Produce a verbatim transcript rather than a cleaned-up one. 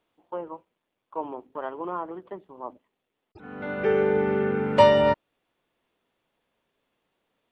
juego como por algunos adultos en sus obras.